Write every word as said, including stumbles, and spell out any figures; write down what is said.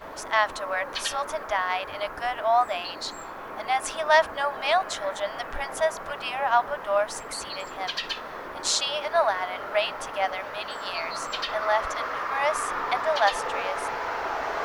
Afterward, the Sultan died in a good old age, and as he left no male children, the Princess Buddir al-Buddoor succeeded him, and she and Aladdin reigned together many years and left a numerous and illustrious